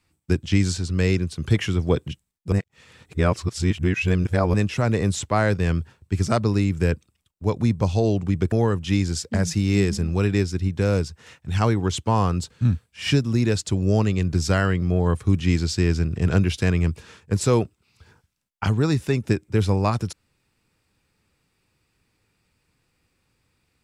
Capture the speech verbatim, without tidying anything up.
that Jesus has made and some pictures of what and then trying to inspire them, because I believe that what we behold, we become more of Jesus as he is, and what it is that he does and how he responds mm. should lead us to wanting and desiring more of who Jesus is and, and understanding him. And so I really think that there's a lot that's